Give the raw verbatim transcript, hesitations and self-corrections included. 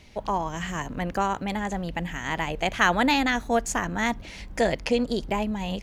ออกอะค่ะมันก็ไม่น่าจะมีปัญหาอะไรแต่ถามว่าในอนาคตสามารถเกิดขึ้นอีกได้ไหม